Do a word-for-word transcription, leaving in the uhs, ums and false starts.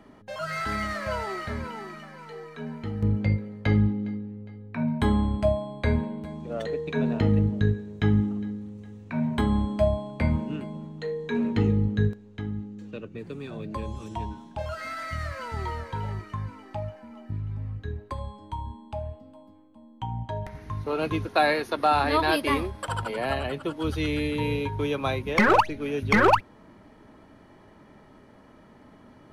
Grabe, tignan natin. Hmm. Sarap nito, may onion, onion. So, nandito tayo sa bahay no, natin. Ayan, ito po si Kuya Michael, si Kuya Joe.